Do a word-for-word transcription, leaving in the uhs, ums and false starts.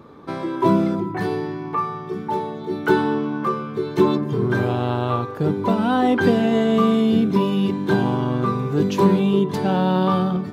Rock-a-bye baby on the treetop.